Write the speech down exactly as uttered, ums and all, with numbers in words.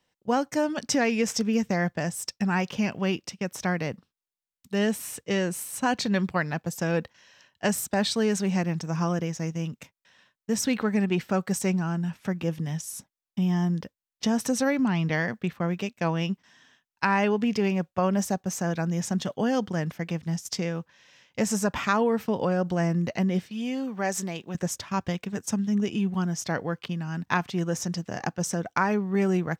Welcome to I Used to Be a Therapist, and I can't wait to get started. This is such an important episode, especially as we head into the holidays, I think. This week, we're going to be focusing on forgiveness. And just as a reminder, before we get going, I will be doing a bonus episode on the essential oil blend Forgiveness too. This is a powerful oil blend, and if you resonate with this topic, if it's something that you want to start working on after you listen to the episode, I really recommend